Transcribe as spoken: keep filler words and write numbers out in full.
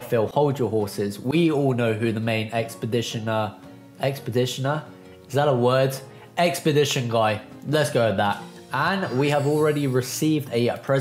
Phil, hold your horses. We all know who the main expeditioner... Expeditioner? Is that a word? Expedition guy. Let's go with that. And we have already received a present.